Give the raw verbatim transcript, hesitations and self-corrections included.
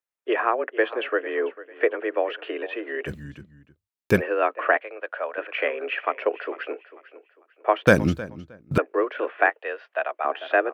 I Harvard Business Review finder vi vores kilde til Jytte. Den hedder Cracking the Code of Change fra to tusind. Påstanden: The brutal fact is that about seven